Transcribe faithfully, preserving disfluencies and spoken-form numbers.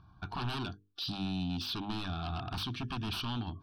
Aquarelle qui se met à, à s'occuper des chambres